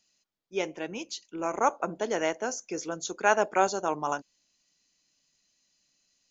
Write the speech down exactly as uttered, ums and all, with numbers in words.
I entremig, l'arrop amb talladetes, que és l'ensucrada prosa del melancòlic.